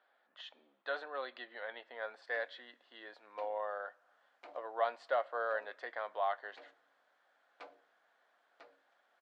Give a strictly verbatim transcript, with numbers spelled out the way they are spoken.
doesn't really give you anything on the stat sheet. He is more of a run stuffer and to take on blockers.